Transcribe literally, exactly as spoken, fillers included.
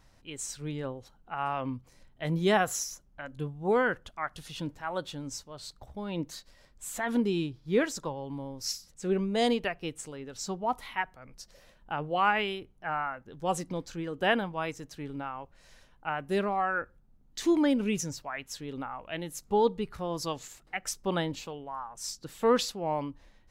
is real. Um, and yes, uh, the word artificial intelligence was coined seventy years ago almost. So we're many decades later. So what happened? Uh, why uh, was it not real then, and why is it real now? Uh, there are two main reasons why it's real now, and it's both because of exponential laws. The first one